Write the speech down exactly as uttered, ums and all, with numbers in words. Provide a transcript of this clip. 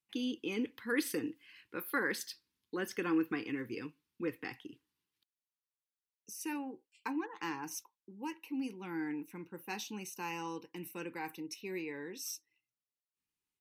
Becky in person. But first, let's get on with my interview with Becky. So I want to ask, what can we learn from professionally styled and photographed interiors